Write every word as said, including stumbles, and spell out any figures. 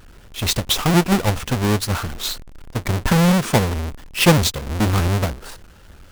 She steps hurriedly off towards the house, the companion following, Shenstone behind both.